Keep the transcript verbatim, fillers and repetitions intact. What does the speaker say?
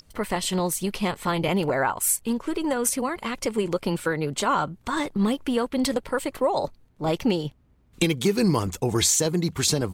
Professionals you can't find anywhere else, including those who aren't actively looking for a new job, but might be open to the perfect role, like me. In a given month, over seventy percent of